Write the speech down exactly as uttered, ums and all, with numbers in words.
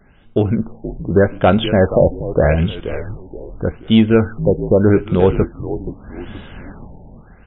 Und du wirst ganz schnell feststellen, dass diese spezielle Hypnose